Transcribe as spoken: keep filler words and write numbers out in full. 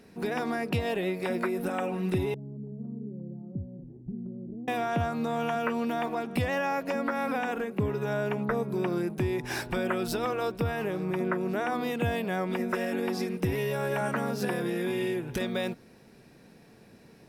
Que me quiere y que quizá un día regalando la luna a cualquiera que me haga recordar un poco de ti. Pero solo tú eres mi luna, mi reina, mi cielo, y sin ti yo ya no sé vivir. Te inventé